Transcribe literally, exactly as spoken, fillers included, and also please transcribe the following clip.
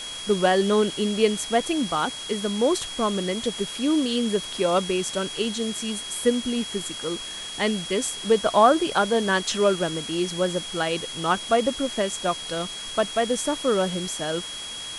The well-known Indian sweating bath is the most prominent of the few means of cure based on agencies simply physical, and this, with all the other natural remedies, was applied not by the professed doctor but by the sufferer himself.